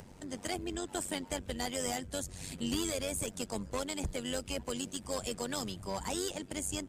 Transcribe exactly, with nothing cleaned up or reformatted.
De tres minutos frente al plenario de altos líderes que componen este bloque político económico. Ahí el presidente